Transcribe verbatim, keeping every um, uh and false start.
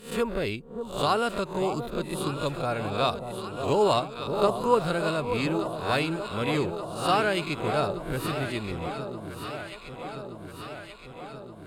మత్స్యంపై చాలా తక్కువ ఉత్పత్తి సుంకం కారణంగా గోవా తక్కువ ధర గల బీరు, వైన్ మరియు సారాయికి కూడా ప్రసిద్ధి చెందింది.